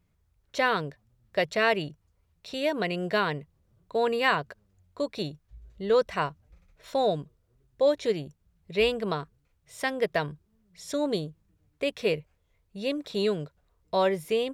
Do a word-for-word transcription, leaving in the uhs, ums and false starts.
चांग, Kachari, Khiamniungan, Konyak, cookie, लोथा, foam, Pochury, Rengma, Sangtam, सूमी, तिखिर, यिमखिउंग और ज़ेम